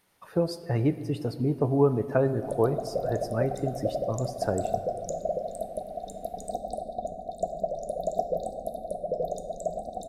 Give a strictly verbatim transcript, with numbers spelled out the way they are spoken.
Nach Fürst erhebt sich das meterhohe metallene Kreuz als weithin sichtbares Zeichen.